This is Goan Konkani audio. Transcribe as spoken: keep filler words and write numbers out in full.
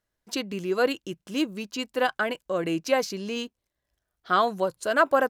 ची डिलिव्हरी इतली विचित्र आनी अडेची आशिल्ली. हांव वच्चों ना परत.